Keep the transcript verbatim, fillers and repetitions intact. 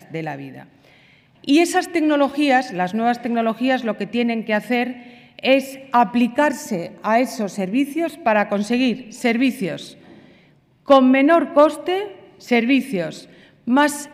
de la vida. Y esas tecnologías, las nuevas tecnologías, lo que tienen que hacer es aplicarse a esos servicios para conseguir servicios con menor coste, servicios más